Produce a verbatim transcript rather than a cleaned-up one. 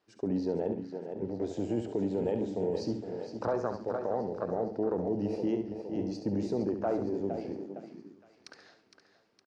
collisionnels. Les processus collisionnels sont aussi très importants, notamment pour modifier les distributions de taille des objets.